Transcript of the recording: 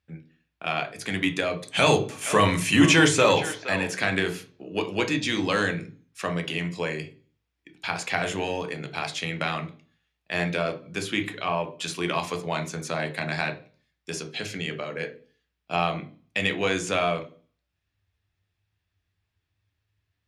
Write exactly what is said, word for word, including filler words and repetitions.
Uh, it's gonna be dubbed Help from Future Self, and it's kind of what what did you learn from a gameplay past casual in the past Chainbound? And uh, this week I'll just lead off with one since I kind of had this epiphany about it, um, and it was uh,